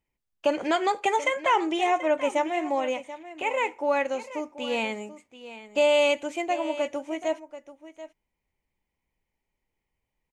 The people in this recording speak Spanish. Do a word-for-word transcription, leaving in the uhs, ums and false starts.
Que no, no, no- que no sean tan viejas, pero que sean memoria. ¿Qué recuerdos tú tienes? Que tú sientas como que tú fuiste